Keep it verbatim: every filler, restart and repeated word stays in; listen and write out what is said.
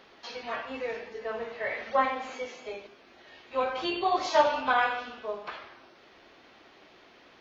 She didn't want either of them to go with her, and one insisted, "Your people shall be my people,